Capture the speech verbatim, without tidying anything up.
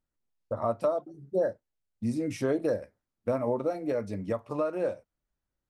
Hata bizde. Bizim şöyle, ben oradan geleceğim. Yapıları